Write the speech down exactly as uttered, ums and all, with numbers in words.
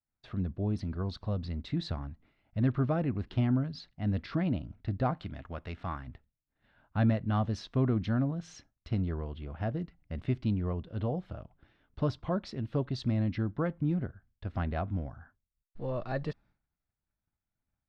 from the Boys and Girls Clubs in Tucson, and they're provided with cameras and the training to document what they find. I met novice photojournalists, ten-year-old Yocheved and fifteen-year-old Adolfo, plus Parks and Focus manager Brett Muter to find out more. Well, I just